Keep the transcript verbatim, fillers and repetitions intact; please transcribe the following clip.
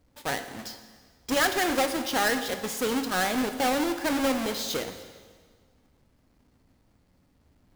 friend. DeAndre was also charged at the same time with felony criminal mischief.